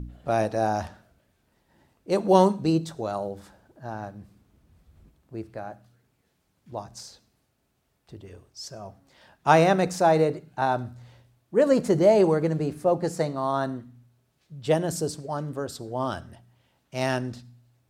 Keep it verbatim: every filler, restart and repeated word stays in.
But uh, it won't be twelve. Um, we've got lots to do. So I am excited. Um, really today we're going to be focusing on Genesis one verse one. And